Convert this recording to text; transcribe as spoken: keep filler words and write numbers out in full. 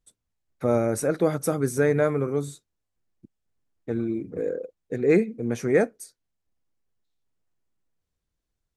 فسألت واحد صاحبي ازاي نعمل الرز. ال آه، الايه المشويات.